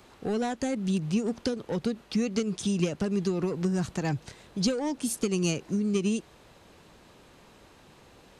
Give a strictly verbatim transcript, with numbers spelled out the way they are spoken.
Олата бирди уктан отут түрден кийле помидору быгактара. Же ол кистелиңе үннери